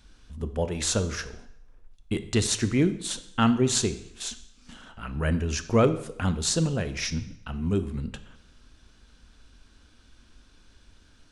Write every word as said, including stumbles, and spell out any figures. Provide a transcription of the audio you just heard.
of the body social. It distributes and receives, and renders growth and assimilation and movement